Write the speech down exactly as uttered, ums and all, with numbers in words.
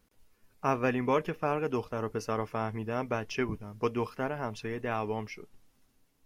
اولین بار که فرق دختر و پسر رو فهمیدم بچه بودم. با دختر همسایه دعوام شد.